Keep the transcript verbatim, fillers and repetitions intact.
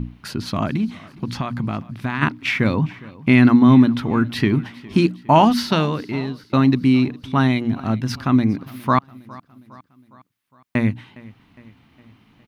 Society. We'll talk about that show in a moment or two. He also is going to be playing uh, this coming Friday